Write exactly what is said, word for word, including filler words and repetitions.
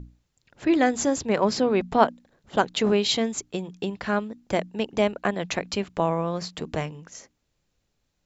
freelancers may also report fluctuations in income that make them unattractive borrowers to banks